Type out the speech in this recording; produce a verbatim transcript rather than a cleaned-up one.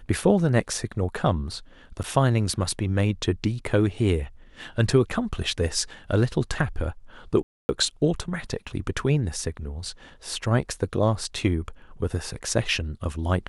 Before the next signal comes, the filings must be made to decohere, and to accomplish this, a little tapper that works automatically between the signals strikes the glass tube with a succession of light